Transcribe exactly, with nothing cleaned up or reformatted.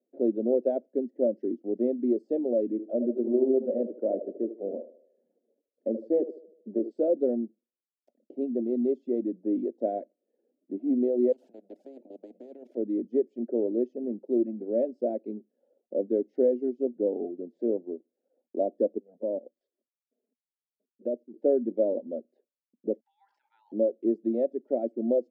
the North African countries will then be assimilated under the rule of the Antichrist at this point. And since the southern kingdom initiated the attack, the humiliation and defeat will be bitter for the Egyptian coalition, including the ransacking of their treasures of gold and silver locked up in their vaults. That's the third development. The fourth development is the Antichrist will must